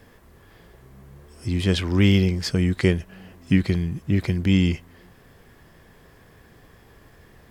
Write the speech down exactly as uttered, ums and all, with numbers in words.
You're just reading so you can you can you can be